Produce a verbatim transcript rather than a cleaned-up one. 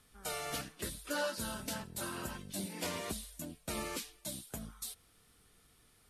It blows on that podcast.